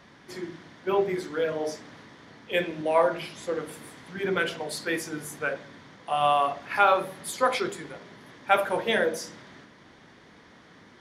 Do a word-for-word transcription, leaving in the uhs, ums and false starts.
to build these rails in large sort of three-dimensional spaces that uh, have structure to them, have coherence,